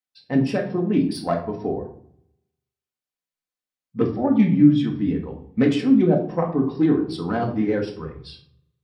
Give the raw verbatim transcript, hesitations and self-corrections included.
and check for leaks like before. Before you use your vehicle, make sure you have proper clearance around the air springs.